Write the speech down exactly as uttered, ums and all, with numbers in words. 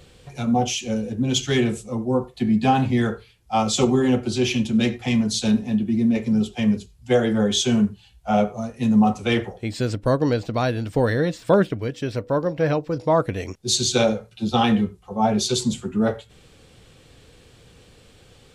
uh, much uh, administrative uh, work to be done here. Uh, so we're in a position to make payments and, and to begin making those payments very, very soon uh, in the month of April. He says the program is divided into four areas, the first of which is a program to help with marketing. This is uh, designed to provide assistance for direct